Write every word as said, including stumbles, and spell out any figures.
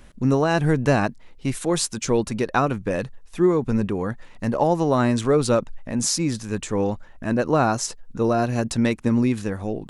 When the lad heard that, he forced the troll to get out of bed, threw open the door, and all the lions rose up and seized the troll, and at last the lad had to make them leave their hold.